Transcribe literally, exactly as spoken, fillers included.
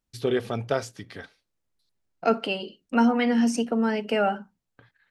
historia fantástica. Ok, más o menos así como de qué va.